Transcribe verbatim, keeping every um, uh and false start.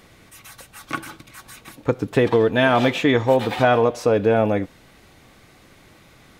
Put the tape over it. Now make sure you hold the paddle upside down like